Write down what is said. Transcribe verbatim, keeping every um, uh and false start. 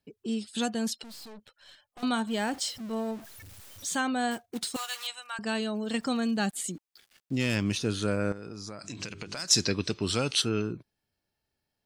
ich w żaden sposób omawiać, bo same utwory nie wymagają rekomendacji. Nie, myślę, że za interpretację tego typu rzeczy